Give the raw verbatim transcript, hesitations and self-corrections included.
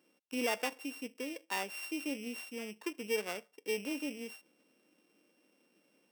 Il a participé à six éditions Coupe d'Europe et deux éditions